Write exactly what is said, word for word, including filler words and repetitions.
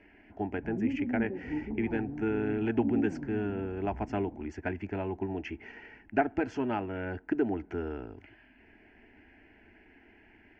competențe și cei care, evident, le dobândesc la fața locului, se califică la locul muncii. Dar personal, cât de mult